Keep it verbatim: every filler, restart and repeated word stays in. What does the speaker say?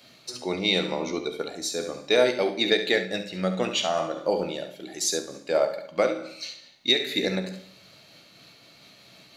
تكون هي الموجودة في الحساب متاعي، أو إذا كان أنت ما كنتش عامل أغنية في الحساب متاعك قبل، يكفي أنك